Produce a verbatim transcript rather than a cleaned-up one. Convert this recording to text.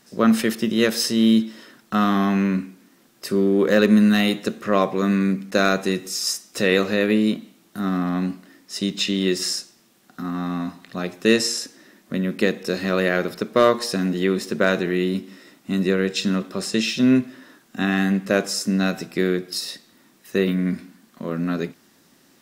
one fifty D F C um, to eliminate the problem that it's tail heavy. Um, C G is uh, like this. When you get the heli out of the box and use the battery in the original position, and that's not a good thing, or not a